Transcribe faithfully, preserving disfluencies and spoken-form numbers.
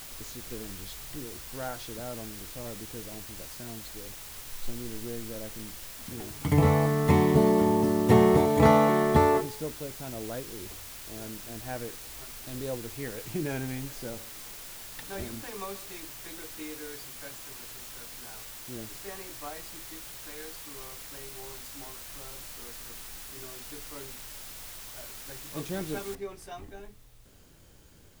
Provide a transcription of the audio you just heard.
to sit there and just do it, thrash it out on the guitar, because I don't think that sounds good. So I need a rig that I can, you know, I can still play kind of lightly and and have it and be able to hear it. You know what I mean? So. Now you play mostly bigger theaters and festivals and stuff now. Yeah. Is there any advice you give to players who are playing more in smaller clubs or sort of, you know, different? Uh, like you in terms of with your own sound guy?